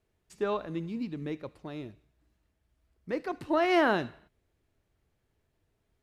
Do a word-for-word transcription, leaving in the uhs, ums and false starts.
still, and then you need to make a plan. Make a plan.